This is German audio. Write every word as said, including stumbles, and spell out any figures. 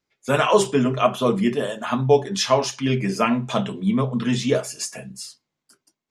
Seine Ausbildung absolvierte er in Hamburg in Schauspiel, Gesang, Pantomime und Regieassistenz.